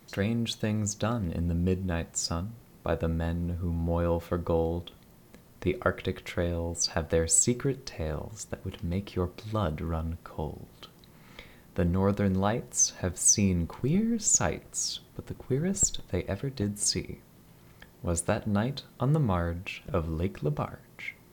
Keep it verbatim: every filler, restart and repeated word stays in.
Strange things done in the midnight sun by the men who moil for gold. The Arctic trails have their secret tales that would make your blood run cold. The northern lights have seen queer sights, but the queerest they ever did see was that night on the marge of Lake Lebarge